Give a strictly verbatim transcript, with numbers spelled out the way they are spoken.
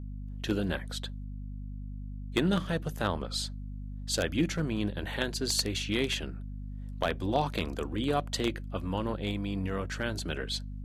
to the next. In the hypothalamus, sibutramine enhances satiation by blocking the reuptake of monoamine neurotransmitters